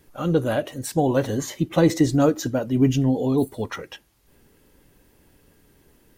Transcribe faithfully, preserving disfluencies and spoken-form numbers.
Under that, in small letters, he placed his notes about the original oil portrait.